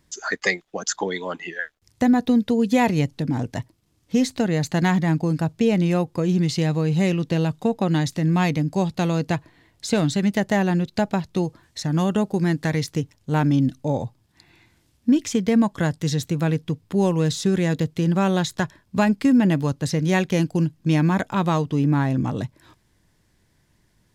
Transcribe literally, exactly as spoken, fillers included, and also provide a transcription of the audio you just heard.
I think what's going on here. Tämä tuntuu järjettömältä. Historiasta nähdään, kuinka pieni joukko ihmisiä voi heilutella kokonaisten maiden kohtaloita. Se on se, mitä täällä nyt tapahtuu, sanoo dokumentaristi Lamin O. Miksi demokraattisesti valittu puolue syrjäytettiin vallasta vain kymmenen vuotta sen jälkeen, kun Myanmar avautui maailmalle?